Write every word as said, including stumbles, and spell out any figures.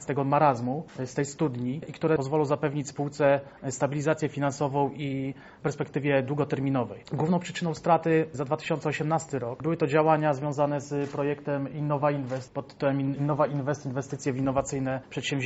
z tego marazmu, z tej studni i które pozwolą zapewnić spółce stabilizację finansową i w perspektywie długoterminowej. Główną przyczyną straty za dwa tysiące osiemnasty rok były to działania związane z projektem Innova Invest pod tytułem Innova Invest, inwestycje w innowacyjne przedsięwzięcia.